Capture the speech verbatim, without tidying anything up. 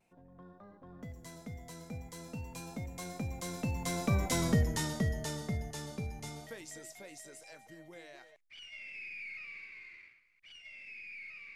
Faces, faces everywhere.